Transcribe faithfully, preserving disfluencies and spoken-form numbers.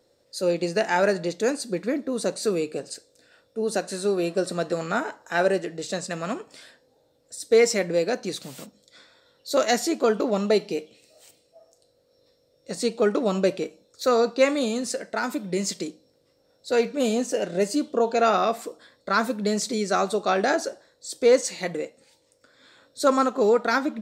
So it is the average distance between two successive vehicles. Two successive vehicles మధ్య ఉన్న average distance ని మనం space headway గా తీసుకుంటాం. So S equal to one by K. S equal to one by K. So K means traffic density. So it means reciprocal of traffic density is also called as space headway. So మనకు traffic